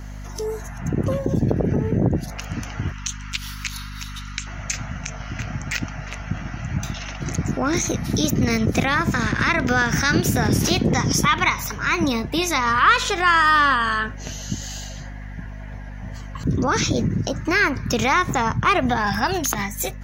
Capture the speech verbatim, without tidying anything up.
واحد اثنين ثلاثة أربعة خمسة ستة سبعة ثمانية تسعة عشرة. واحد اثنين ثلاثة أربعة خمسة ستة